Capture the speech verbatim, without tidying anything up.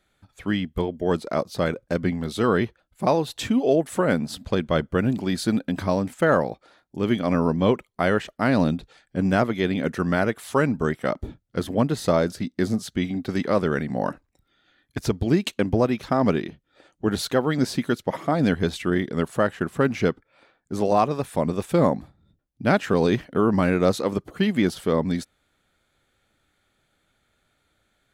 Three Billboards Outside Ebbing, Missouri, follows two old friends, played by Brendan Gleeson and Colin Farrell, living on a remote Irish island and navigating a dramatic friend breakup, as one decides he isn't speaking to the other anymore. It's a bleak and bloody comedy, where discovering the secrets behind their history and their fractured friendship is a lot of the fun of the film. Naturally, it reminded us of the previous film these